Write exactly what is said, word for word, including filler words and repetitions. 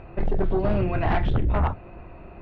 to the balloon when it actually popped.